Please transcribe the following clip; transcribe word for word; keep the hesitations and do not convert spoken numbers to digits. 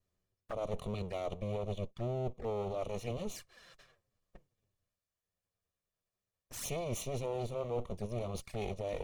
para recomendar videos de YouTube o dar reseñas. Sí, sí, eso es lo loco. Entonces digamos que ella